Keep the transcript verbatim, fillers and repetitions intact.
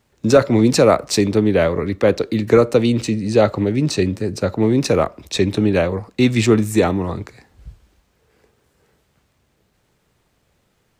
Giacomo vincerà centomila euro. Ripeto, il grattavinci di Giacomo è vincente, Giacomo vincerà centomila euro, e visualizziamolo anche.